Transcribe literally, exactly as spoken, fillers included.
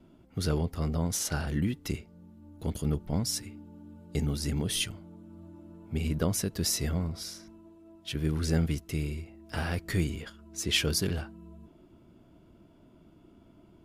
nous avons tendance à lutter contre nos pensées et nos émotions. Mais dans cette séance, je vais vous inviter à accueillir ces choses-là.